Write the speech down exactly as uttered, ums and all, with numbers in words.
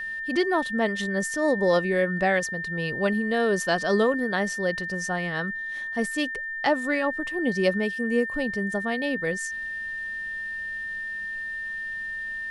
He did not mention a syllable of your embarrassment to me, when he knows that, alone and isolated as I am, I seek every opportunity of making the acquaintance of my neighbors.